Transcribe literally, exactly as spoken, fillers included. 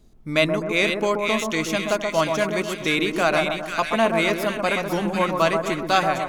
ਮੈਨੂੰ ਏਅਰਪੋਰਟ ਤੋਂ ਸਟੇਸ਼ਨ ਤੱਕ ਪਹੁੰਚਣ ਵਿੱਚ ਦੇਰੀ ਕਾਰਨ ਆਪਣਾ ਰੇਲ ਸੰਪਰਕ ਗੁੰਮ ਹੋਣ ਬਾਰੇ ਚਿੰਤਾ ਹੈ।